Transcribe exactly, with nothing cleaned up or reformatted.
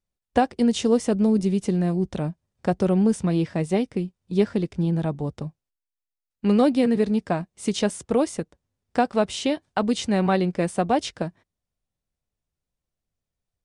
Так и началось одно удивительное утро, которым мы с моей хозяйкой ехали к ней на работу. Многие наверняка сейчас спросят, как вообще обычная маленькая собачка